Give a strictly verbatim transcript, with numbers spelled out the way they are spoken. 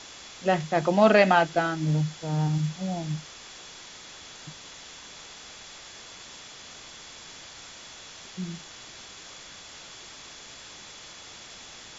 La está como rematando, la está como...